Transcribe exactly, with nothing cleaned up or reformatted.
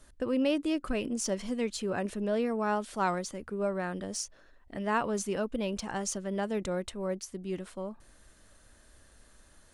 But we made the acquaintance of hitherto unfamiliar wild flowers that grew around us, and that was the opening to us of another door towards the beautiful.